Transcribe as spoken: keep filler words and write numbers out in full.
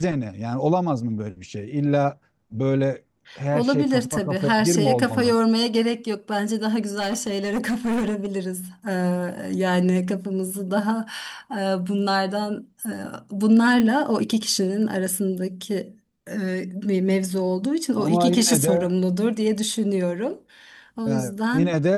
ne? Yani olamaz mı böyle bir şey? İlla böyle her şey Olabilir kafa tabii. kafaya Her bir mi şeye kafa olmalı? yormaya gerek yok. Bence daha güzel şeylere kafa yorabiliriz. Ee, yani kafamızı daha e, bunlardan e, bunlarla o iki kişinin arasındaki e, bir mevzu olduğu için o Ama iki kişi yine de sorumludur diye düşünüyorum. O yani yüzden yine de